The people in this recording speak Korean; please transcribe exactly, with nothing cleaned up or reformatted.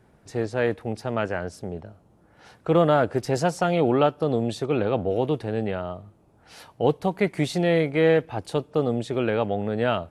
제사에 동참하지 않습니다. 그러나 그 제사상에 올랐던 음식을 내가 먹어도 되느냐? 어떻게 귀신에게 바쳤던 음식을 내가 먹느냐?